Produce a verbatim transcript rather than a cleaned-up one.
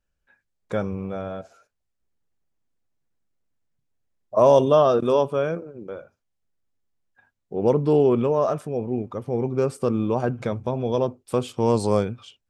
كان اه والله اللي هو فاهم. وبرضه اللي هو الف مبروك الف مبروك ده يا اسطى، الواحد كان فاهمه غلط فشخ وهو صغير.